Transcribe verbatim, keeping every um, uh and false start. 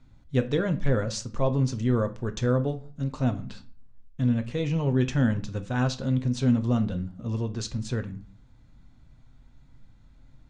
Yet there in Paris the problems of Europe were terrible and clement, and an occasional return to the vast unconcern of London a little disconcerting.